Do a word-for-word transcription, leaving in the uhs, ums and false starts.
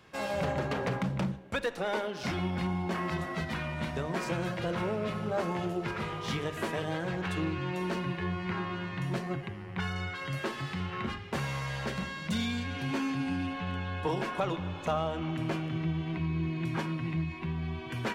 Peut-être un jour, dans un ballon là-haut, j'irai faire un tour. Dis, pourquoi l'automne